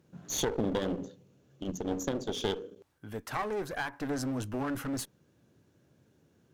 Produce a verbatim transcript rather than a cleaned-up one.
circumvent internet censorship. Vitaliev's activism was born from his